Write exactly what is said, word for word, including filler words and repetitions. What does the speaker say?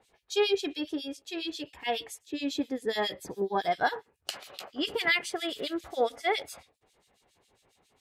choose your bickies, choose your cakes, choose your desserts, whatever. You can actually import it